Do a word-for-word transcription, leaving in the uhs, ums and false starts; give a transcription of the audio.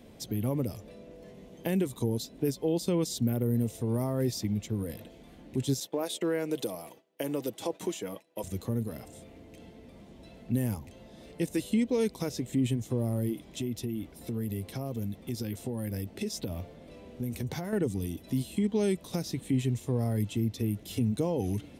speedometer. And of course, there's also a smattering of Ferrari signature red, which is splashed around the dial and on the top pusher of the chronograph. Now, if the Hublot Classic Fusion Ferrari G T three D Carbon is a four eighty-eight Pista, then comparatively, the Hublot Classic Fusion Ferrari G T King Gold